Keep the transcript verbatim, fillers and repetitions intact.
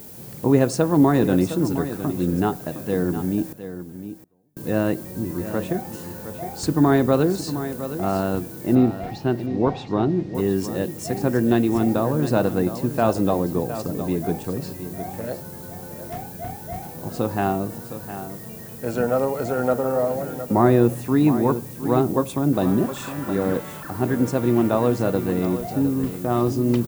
Well, we have several Mario donations that are currently not at their meet. Their meet. Uh, let me refresh here. Super Mario Brothers. Uh, any percent warps run is at six hundred ninety-one dollars out of a two thousand dollar goal, so that would be a good choice. Also have. Is there another? Is there another uh, one? Mario three warp run, warps run by Mitch. We are at one hundred seventy-one dollars out of a two thousand